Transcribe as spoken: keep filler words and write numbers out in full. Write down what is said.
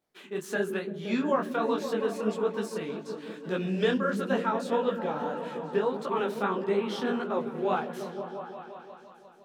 It says that you are fellow citizens with the saints, the members of the household of God, built on a foundation of what?